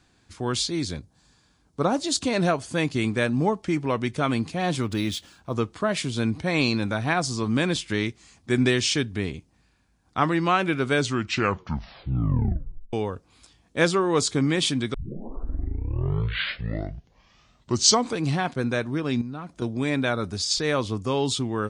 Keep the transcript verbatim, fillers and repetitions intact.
for a season. But I just can't help thinking that more people are becoming casualties of the pressures and pain and the hassles of ministry than there should be. I'm reminded of Ezra chapter four. Ezra was commissioned to go, but something happened that really knocked the wind out of the sails of those who were